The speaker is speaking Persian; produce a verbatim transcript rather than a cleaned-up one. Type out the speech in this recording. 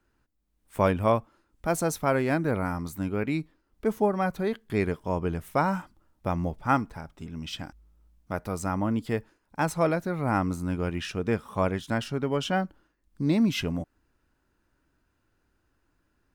فایل‌ها پس از فرایند رمزنگاری به فرمت‌های غیر قابل فهم و مبهم تبدیل میشن و تا زمانی که از حالت رمزنگاری شده خارج نشده باشن نمیشه مو